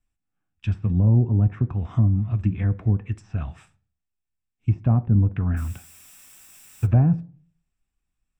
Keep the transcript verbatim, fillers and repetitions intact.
just the low electrical hum of the airport itself. He stopped and looked around. The vast